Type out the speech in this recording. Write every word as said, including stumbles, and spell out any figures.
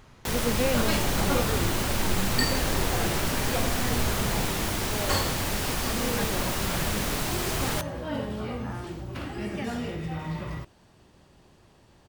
It was a very nice